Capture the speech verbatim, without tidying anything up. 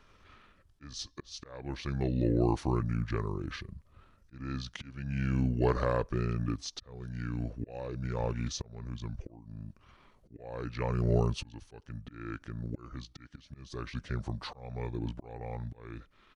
is establishing the lore for a new generation. It is giving you what happened. It's telling you why Miyagi's someone who's important, why Johnny Lawrence was a fucking dick, and where his dickishness actually came from trauma that was brought on by